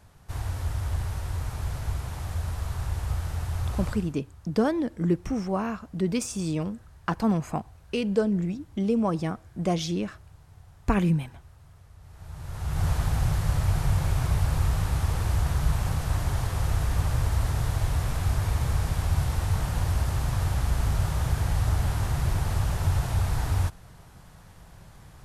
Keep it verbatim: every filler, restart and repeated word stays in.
Compris l'idée. Donne le pouvoir de décision à ton enfant et donne-lui les moyens d'agir par lui-même.